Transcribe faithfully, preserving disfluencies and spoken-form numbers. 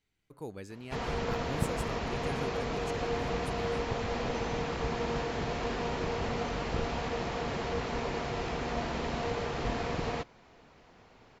rokov väzenia a on sa stal príťažou premiérska.